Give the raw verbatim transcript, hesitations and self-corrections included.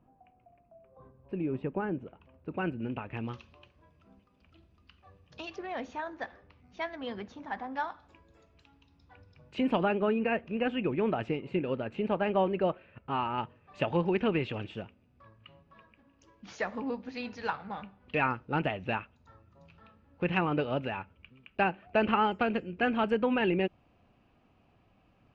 这里有些罐子，这罐子能打开吗？哎，这边有箱子，箱子里面有个青草蛋糕。青草蛋糕应该应该是有用的，先先留着。青草蛋糕那个啊，小灰灰特别喜欢吃。小灰灰不是一只狼吗？对啊，狼崽子呀、啊，灰太狼的儿子呀、啊。但但他但他但他在动漫里面。